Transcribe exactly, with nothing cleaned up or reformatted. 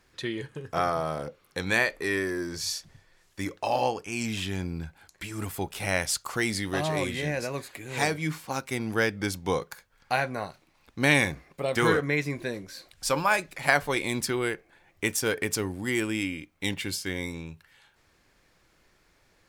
to you. uh, and that is the all Asian beautiful cast, Crazy Rich oh, Asians. Yeah, that looks good. Have you fucking read this book? I have not. Man, but I've heard it. amazing things. So I'm like halfway into it. It's a it's a really interesting